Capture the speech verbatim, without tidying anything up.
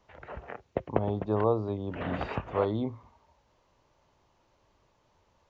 мои дела заебись твои